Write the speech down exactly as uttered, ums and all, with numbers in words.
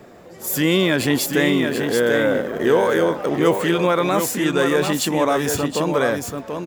Sim, a gente Sim, tem. A gente é, tem eu, eu, o meu filho não era nascido, aí a gente morava em Santo André.